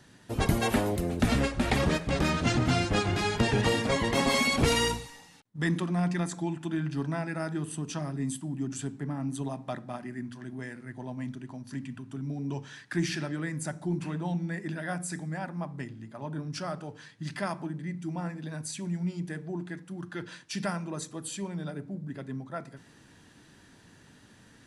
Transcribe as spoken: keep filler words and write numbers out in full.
Bentornati all'ascolto del giornale radio sociale. In studio Giuseppe Manzola. Barbarie dentro le guerre. Con l'aumento dei conflitti in tutto il mondo cresce la violenza contro le donne e le ragazze come arma bellica. Lo ha denunciato il capo dei diritti umani delle Nazioni Unite, Volker Turk, citando la situazione nella Repubblica Democratica